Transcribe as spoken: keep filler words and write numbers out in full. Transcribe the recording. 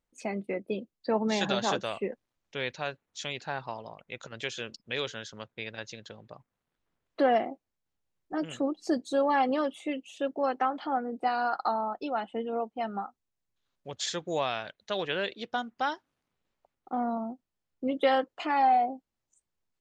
前决定，最后后面也是的，很少是的，去。对，他生意太好了，也可能就是没有什什么可以跟他竞争吧。对，那嗯，除此之外，你有去吃过 downtown 的那家呃一碗水煮肉片吗？我吃过哎，但我觉得一般般。嗯，你就觉得太